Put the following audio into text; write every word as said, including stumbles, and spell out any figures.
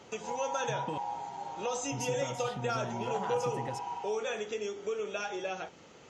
ìfi wọ́n mọ̀nà lọ sí ibi eléyìí tó dáa jù nínú gbólóhùn òun náà ní kí ni gbólóhùn la ilaha